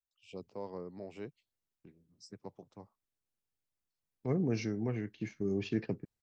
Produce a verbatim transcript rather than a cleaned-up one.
J'adore euh, manger. C'est pas pour toi. Ouais, moi je, moi je kiffe euh, aussi les crêpes.